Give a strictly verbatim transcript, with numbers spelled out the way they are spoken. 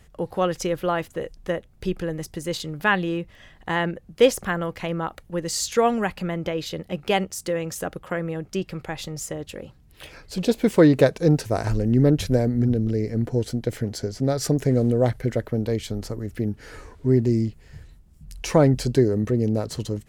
or quality of life that, that people in this position value, um, this panel came up with a strong recommendation against doing subacromial decompression surgery. So just before you get into that, Helen, you mentioned there are minimally important differences, and that's something on the RAPID recommendations that we've been really trying to do and bring in that sort of